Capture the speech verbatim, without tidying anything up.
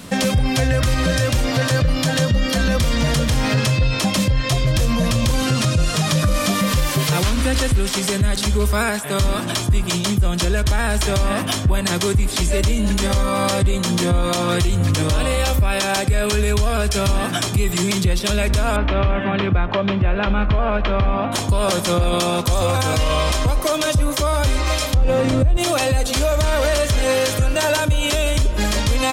Slow, she say now she go faster. Speaking in tongue, tell her pastor. When I go deep, she say danger, danger, danger. Only a fire, get only water. Give you injection like doctor. Only back come in Jalama quarter, quarter, quarter. What come and do for you? Follow you anywhere, let you over. Don't allow me in.